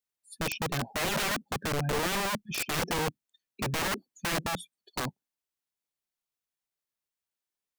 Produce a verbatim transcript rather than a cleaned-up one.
zwischen der Holding und der Rayonier besteht ein Gewinnabwägungsvertrag.